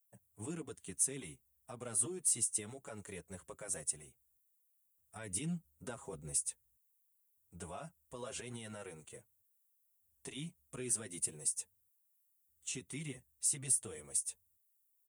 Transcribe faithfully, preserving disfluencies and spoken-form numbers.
выработки целей образуют систему конкретных показателей. один. Доходность. два. Положение на рынке. три. Производительность. четыре. Себестоимость.